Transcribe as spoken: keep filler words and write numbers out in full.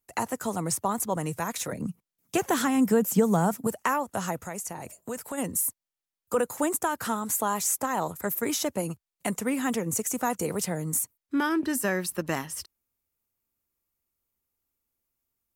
ethical and responsible manufacturing. Get the high-end goods you'll love without the high price tag with Quince. Go to quince.com slash style for free shipping and three sixty-five day returns. Mom deserves the best.